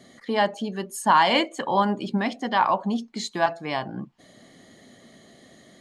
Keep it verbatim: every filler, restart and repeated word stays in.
kreative Zeit und ich möchte da auch nicht gestört werden.